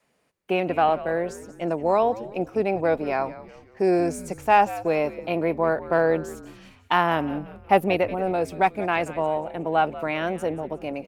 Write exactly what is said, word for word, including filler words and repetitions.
game developers in the world, including Rovio, whose success with Angry Birds um, has made it one of the most recognizable and beloved brands in mobile gaming